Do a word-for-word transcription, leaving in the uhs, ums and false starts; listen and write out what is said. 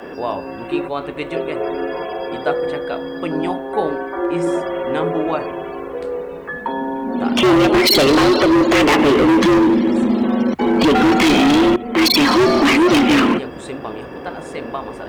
Wow, mungkin korang terkejut kan? Itu aku cakap penyokong is number one. Khi bác sĩ nói tâm ta đã bị ung thư thì có thể ta sẽ hốt hoảng và gạo. Yang aku sembang, yang aku tak nak sembang masalah